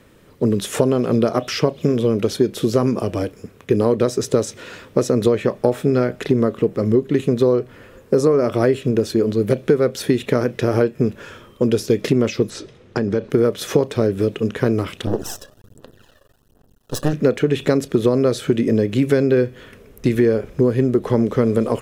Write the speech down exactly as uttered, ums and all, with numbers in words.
und uns voneinander abschotten, sondern dass wir zusammenarbeiten. Genau das ist das, was ein solcher offener Klimaclub ermöglichen soll. Er soll erreichen, dass wir unsere Wettbewerbsfähigkeit erhalten und dass der Klimaschutz ein Wettbewerbsvorteil wird und kein Nachteil ist. Das gilt natürlich ganz besonders für die Energiewende, die wir nur hinbekommen können, wenn auch